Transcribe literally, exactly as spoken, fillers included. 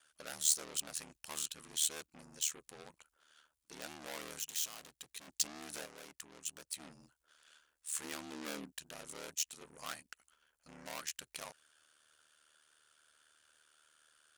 but as there was nothing positively certain in this report, the young warriors decided to continue their way towards Bethune, free on the road to diverge to the right and march to Cal.